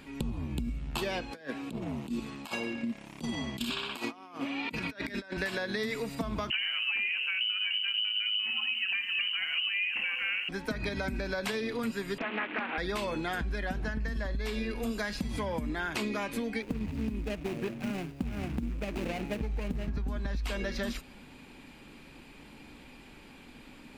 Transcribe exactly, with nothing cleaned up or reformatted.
Yepe. Ah, ndzi leyi u famba ndzi tsakela ndlela leyi u ndzi vitanaka ha yona ndzi rhandza ndlela leyi u nga xiswona u nga tsuki ka bebe ah ta ku rhandza ku kondza ndzi vona xikandza xa